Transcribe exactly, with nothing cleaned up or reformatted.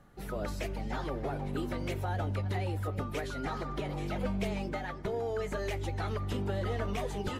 For a second, I'ma work, even if I don't get paid for progression. I'ma get it, everything that I do is electric. I'ma keep it in motion.